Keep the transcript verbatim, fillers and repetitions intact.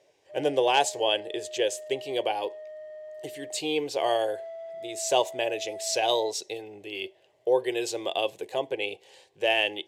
And then the last one is just thinking about if your teams are these self-managing cells in the organism of the company, then